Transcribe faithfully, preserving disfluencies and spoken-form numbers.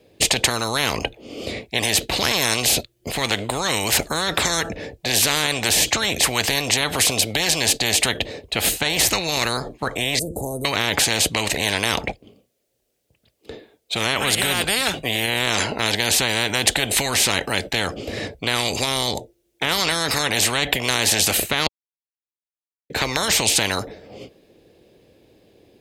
to turn around. In his plans for the growth, Urquhart designed the streets within Jefferson's business district to face the water for easy cargo access both in and out. So that was good. Good idea. Yeah, I was going to say, that that's good foresight right there. Now, while Alan Urquhart is recognized as the founder of the commercial center,